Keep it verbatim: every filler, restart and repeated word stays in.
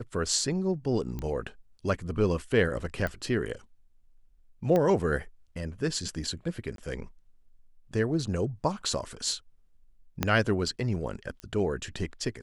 for a single bulletin board, like the bill of fare of a cafeteria. Moreover, and this is the significant thing, there was no box office. Neither was anyone at the door to take tickets.